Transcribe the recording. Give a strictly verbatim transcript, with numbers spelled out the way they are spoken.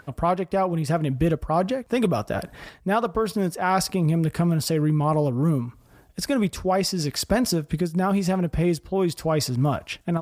a project out when he's having to bid a project? Think about that. Now the person that's asking him to come in and say remodel a room, it's going to be twice as expensive because now he's having to pay his employees twice as much. And